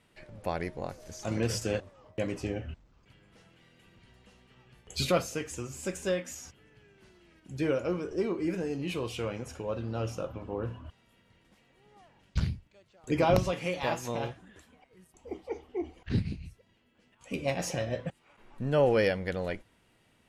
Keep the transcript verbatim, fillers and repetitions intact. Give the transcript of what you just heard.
Body block this. I missed it. Yeah, me too. Just draw sixes. Six six. Dude, ew, even the unusual showing. That's cool. I didn't notice that before. The guy was like, "Hey, asshat." Hey, asshat. No way I'm gonna like